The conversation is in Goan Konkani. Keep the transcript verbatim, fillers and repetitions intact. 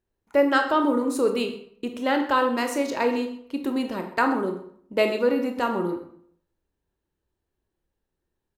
तें नाका म्हणूंक सोदी इतल्यान काल मॅसेज आयली की तुमी धाडटा म्हणून, डॅलिव्हरी दिता म्हणून.